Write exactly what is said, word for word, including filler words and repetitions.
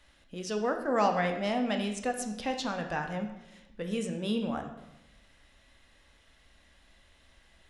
He's a worker all right, ma'am, and he's got some catch on about him, but he's a mean one.